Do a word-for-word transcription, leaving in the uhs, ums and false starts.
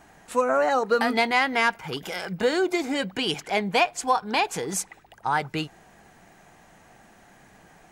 for her album. Uh, now, now, now, Peek. Uh, Boo did her best, and that's what matters. I'd be